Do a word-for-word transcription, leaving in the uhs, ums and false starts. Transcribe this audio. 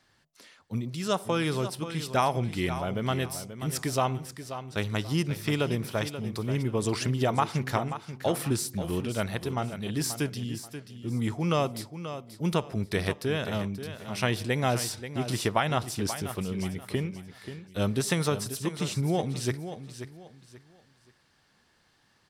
Und in dieser Folge soll es wirklich darum gehen, weil wenn man jetzt insgesamt, sag ich mal, jeden Fehler, den vielleicht ein Unternehmen über Social Media machen kann, auflisten würde, dann hätte man eine Liste, die irgendwie hundert Unterpunkte hätte, ähm, wahrscheinlich länger als jegliche Weihnachtsliste von irgendwie einem Kind. Ähm, deswegen soll es jetzt wirklich nur um diese